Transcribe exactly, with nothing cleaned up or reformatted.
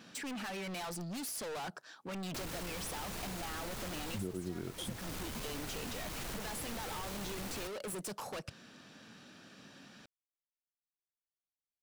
between how your nails used to look when you did them yourself and now with the Mani system is a complete game changer. The best thing about Olive and June too is it's a quick